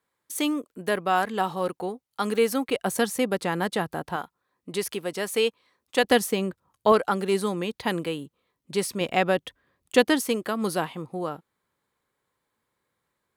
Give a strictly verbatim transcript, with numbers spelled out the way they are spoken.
سنگھ دربار لاہور کو انگریزوں کے اثر سے بچانا چاہتا تھا جس کی وجہ سے چتر سنگھ اور انگریزوں میں ٹھن گئی جس میں ایبٹ چتر سنگھ کا مزاحم ہوا ۔